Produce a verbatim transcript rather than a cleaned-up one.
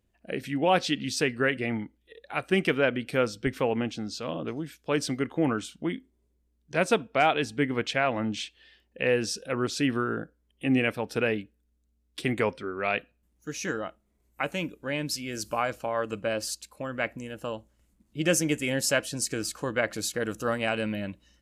If you watch it, you say great game. I think of that because Big Fella mentions, oh, that we've played some good corners. We That's about as big of a challenge as a receiver in the N F L today can go through, right? For sure. I think Ramsey is by far the best cornerback in the N F L. He doesn't get the interceptions because quarterbacks are scared of throwing at him, and